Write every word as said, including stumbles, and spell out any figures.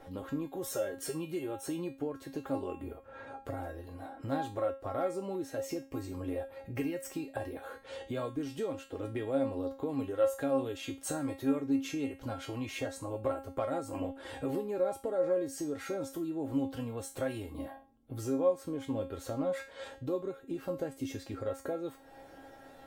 но не кусается, не дерется и не портит экологию. Правильно, наш брат по разуму и сосед по земле – грецкий орех. Я убежден, что, разбивая молотком или раскалывая щипцами твердый череп нашего несчастного брата по разуму, вы не раз поражались совершенству его внутреннего строения. Взывал смешной персонаж добрых и фантастических рассказов